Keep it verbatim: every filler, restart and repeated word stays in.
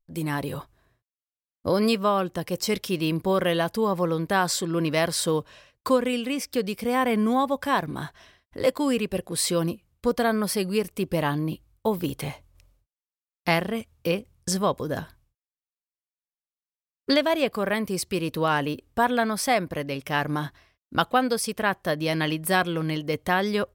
straordinario. Ogni volta che cerchi di imporre la tua volontà sull'universo, corri il rischio di creare nuovo karma, le cui ripercussioni potranno seguirti per anni o vite. R. E. Svoboda. Le varie correnti spirituali parlano sempre del karma, ma quando si tratta di analizzarlo nel dettaglio